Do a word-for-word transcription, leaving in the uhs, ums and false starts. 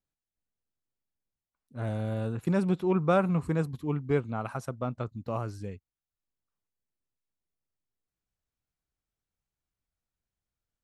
آه في ناس بتقول بارن وفي ناس بتقول بيرن، على حسب بقى انت هتنطقها ازاي.